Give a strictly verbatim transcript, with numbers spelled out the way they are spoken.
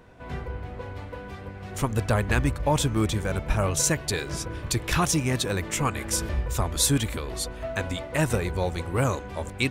From the dynamic automotive and apparel sectors to cutting-edge electronics, pharmaceuticals, and the ever-evolving realm of